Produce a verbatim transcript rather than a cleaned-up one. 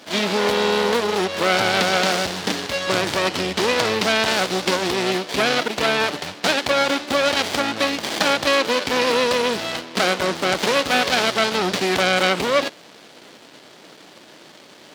Vivo pra, mas é que deu errado, ganhei o que obrigado. Agora o coração tem que saber beber, pra não fazer babá, pra não tirar a roupa.